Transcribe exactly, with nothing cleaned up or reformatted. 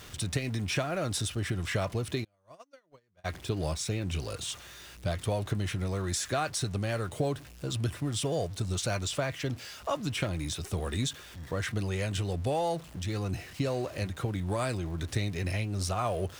detained in China on suspicion of shoplifting are on their way back to Los Angeles. Pac twelve Commissioner Larry Scott said the matter, quote, has been resolved to the satisfaction of the Chinese authorities. Freshman LiAngelo Ball, Jalen Hill, and Cody Riley were detained in Hangzhou